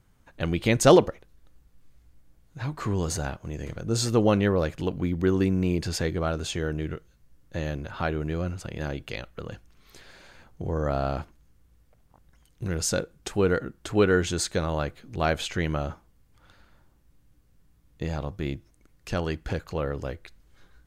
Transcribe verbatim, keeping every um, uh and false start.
and we can't celebrate. How cruel is that when you think of it? This is the one year where like, look, we really need to say goodbye to this year and, new to, and hi to a new one. It's like, no, you can't really. Or uh, I'm going to set Twitter. Twitter's just going to like live stream a, yeah, it'll be Kelly Pickler like